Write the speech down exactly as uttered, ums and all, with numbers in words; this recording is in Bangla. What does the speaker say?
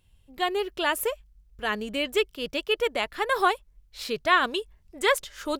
গানের ক্লাসে প্রাণীদের যে কেটে কেটে দেখানো হয় সেটা আমি জাস্ট সহ্য করতে পারি না!